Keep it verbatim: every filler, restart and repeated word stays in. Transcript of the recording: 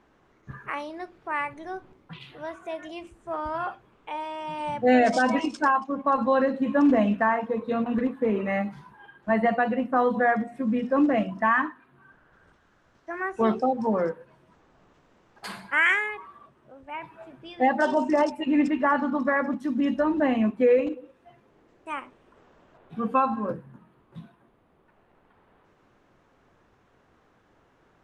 Aí no quadro você grifou... É, é para grifar, por favor, aqui também, tá? É que aqui eu não grifei, né? Mas é para grifar os verbos to be também, tá? Como assim? Por favor. Ah, o verbo to be... É para copiar o significado do verbo to be também, ok? Tá. Por favor.